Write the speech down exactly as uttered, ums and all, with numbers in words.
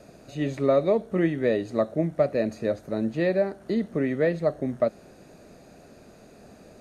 El legislador prohibeix la competència estrangera i prohibeix la competència